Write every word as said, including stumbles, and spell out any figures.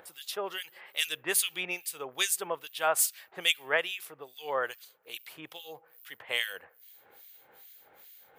to the children, and the disobedient to the wisdom of the just, to make ready for the Lord a people prepared.